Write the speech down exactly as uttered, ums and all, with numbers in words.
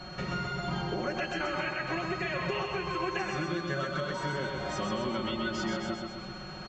俺たちの生まれたこの世界をどうするつもりだ。全て破壊する。その方がみんな幸せ。